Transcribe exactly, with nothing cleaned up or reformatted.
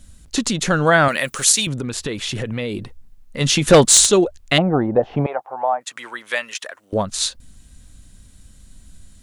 Tutti turned round and perceived the mistake she had made, and she felt so angry that she made up her mind to be revenged at once.